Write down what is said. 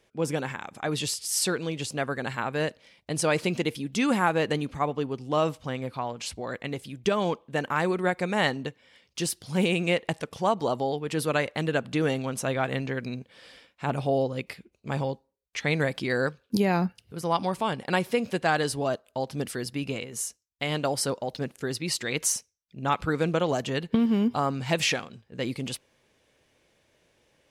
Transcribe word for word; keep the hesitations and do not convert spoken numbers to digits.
was going to have. I was just certainly just never going to have it. And so I think that if you do have it, then you probably would love playing a college sport. And if you don't, then I would recommend just playing it at the club level, which is what I ended up doing once I got injured and had a whole, like my whole train wreck year. Yeah. It was a lot more fun. And I think that that is what Ultimate Frisbee gays and also Ultimate Frisbee straights, not proven but alleged, mm-hmm. um, have shown, that you can just